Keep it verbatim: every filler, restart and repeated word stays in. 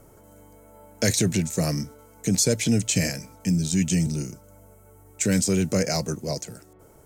Excerpted from Conception of Chan in the Zhu Jing Lu, translated by Albert Welter.